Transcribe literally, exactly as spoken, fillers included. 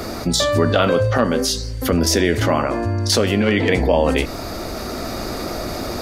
were done with permits from the City of Toronto. So you know you're getting quality.